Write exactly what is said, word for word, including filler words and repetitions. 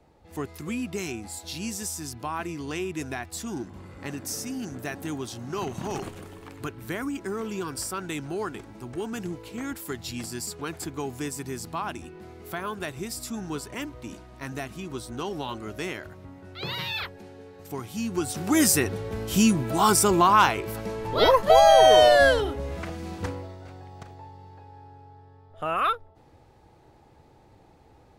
For three days, Jesus' body laid in that tomb, and it seemed that there was no hope. But very early on Sunday morning, the woman who cared for Jesus went to go visit his body, found that his tomb was empty and that he was no longer there. For he was risen. He was alive. Woohoo! Huh?